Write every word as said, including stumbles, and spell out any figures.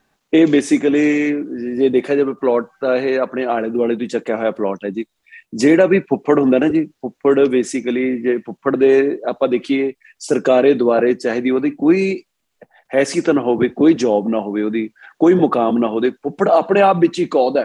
ਇਹ ਬੇਸਿਕਲੀ ਜੇ ਦੇਖਿਆ ਜਾਵੇ ਪਲਾਟ ਤਾਂ ਇਹ ਆਪਣੇ ਆਲੇ ਦੁਆਲੇ ਤੋਂ ਚੱਕਿਆ ਹੋਇਆ ਪਲਾਟ ਹੈ ਜੀ। ਜਿਹੜਾ ਵੀ ਫੁੱਫੜ ਹੁੰਦਾ ਨਾ ਜੀ, ਫੁੱਫੜ ਬੇਸਿਕਲੀ ਜੇ ਫੁੱਫੜ ਦੇ ਆਪਾਂ ਦੇਖੀਏ ਸਰਕਾਰੇ ਦੁਆਰੇ ਚਾਹੀਦੀ ਉਹਦੀ ਕੋਈ ਹੈਸੀਅਤ ਨਾ ਹੋਵੇ, ਕੋਈ ਜੋਬ ਨਾ ਹੋਵੇ, ਉਹਦੀ ਕੋਈ ਮੁਕਾਮ ਨਾ ਹੋਵੇ, ਫੁੱਫੜ ਆਪਣੇ ਆਪ ਵਿੱਚ ਹੀ ਕੌਦ ਹੈ।